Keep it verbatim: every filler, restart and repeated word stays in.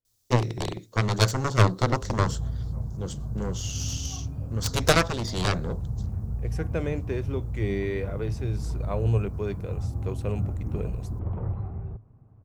eh, cuando ya somos adultos lo que nos, nos, nos, nos quita la felicidad, ¿no? Exactamente, es lo que a veces a uno le puede causar un poquito de nostalgia.